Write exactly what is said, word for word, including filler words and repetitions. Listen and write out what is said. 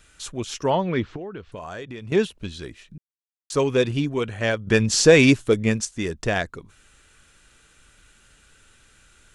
was strongly fortified in his position so that he would have been safe against the attack of